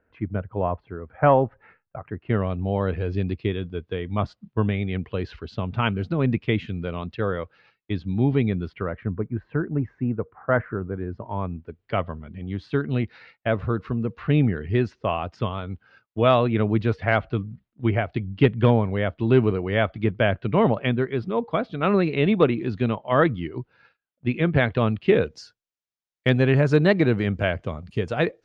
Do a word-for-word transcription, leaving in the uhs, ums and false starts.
Chief Medical Officer of Health. Doctor Kieran Moore has indicated that they must remain in place for some time. There's no indication that Ontario is moving in this direction, but you certainly see the pressure that is on the government. And you certainly have heard from the Premier his thoughts on, well, you know, we just have to, we have to get going. We have to live with it. We have to get back to normal. And there is no question, I don't think anybody is going to argue the impact on kids and that it has a negative impact on kids. I,